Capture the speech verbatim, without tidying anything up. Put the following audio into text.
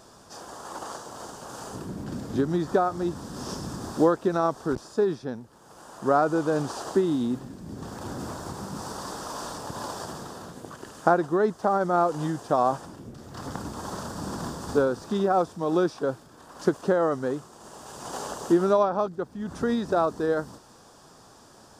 Jimmy's got me working on precision rather than speed. Had a great time out in Utah. The Ski House Militia took care of me. Even though I hugged a few trees out there,